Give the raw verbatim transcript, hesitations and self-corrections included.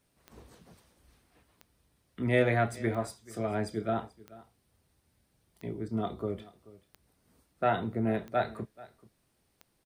Nearly had to be hospitalised with that. It was not good. That I'm gonna. That could.